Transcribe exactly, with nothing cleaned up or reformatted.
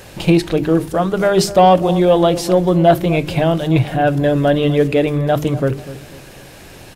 Case clicker, from the very start when you're like silver nothing account and you have no money and you're getting nothing for it,